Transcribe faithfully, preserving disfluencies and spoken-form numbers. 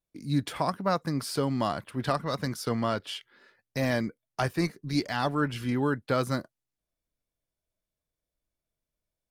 you talk about things so much. We talk about things so much, and I think the average viewer doesn't